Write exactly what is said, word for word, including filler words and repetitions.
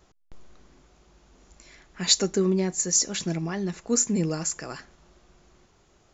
а что ты у меня отсосешь нормально вкусно и ласково